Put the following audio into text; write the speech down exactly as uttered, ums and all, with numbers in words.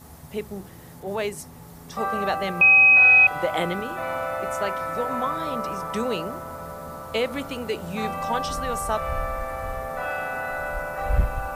People always talking about their mind, the enemy. It's like your mind is doing everything that you've consciously or sub